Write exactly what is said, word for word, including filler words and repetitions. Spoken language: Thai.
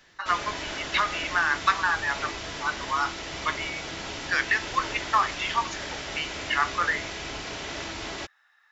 เราก็มีเท่านี้มาตั้งนานแล้วครับคุณพัฒน์แต่ว่าวันนี้เกิดเรื่องวุ่นนิดหน่อยที่ห้องสิบหกปีครับก็เลย